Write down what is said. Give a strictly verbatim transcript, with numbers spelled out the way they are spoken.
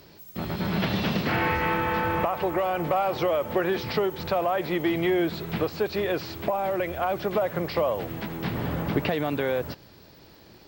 Battleground Basra, British troops tell I T V News the city is spiralling out of their control. We came under a